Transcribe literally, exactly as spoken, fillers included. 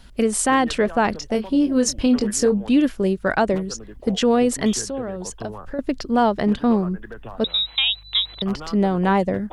It is sad to reflect that he who is painted so beautifully for others, the joys and sorrows of perfect love and home, was to know neither.